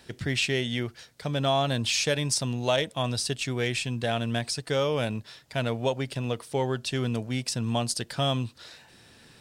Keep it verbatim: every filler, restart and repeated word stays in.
Appreciate you coming on and shedding some light on the situation down in Mexico and kind of what we can look forward to in the weeks and months to come.